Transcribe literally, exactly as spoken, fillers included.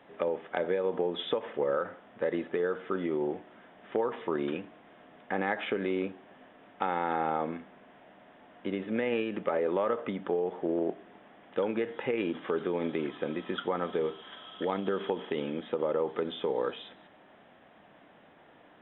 of available software that is there for you for free, and actually um, it is made by a lot of people who don't get paid for doing this, and this is one of the wonderful things about open source.